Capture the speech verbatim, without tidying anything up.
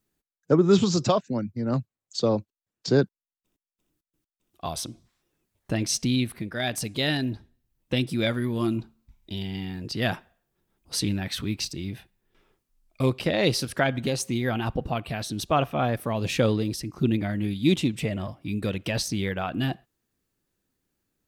it was, this was a tough one, you know, so that's it. Awesome. Thanks, Steve. Congrats again. Thank you, everyone. And yeah, we'll see you next week, Steve. Okay, subscribe to Guest of the Year on Apple Podcasts and Spotify for all the show links, including our new YouTube channel. You can go to guest of the year dot net.